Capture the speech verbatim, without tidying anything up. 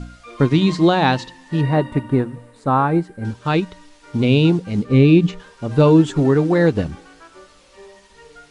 For these last, he had to give size and height, name and age of those who were to wear them.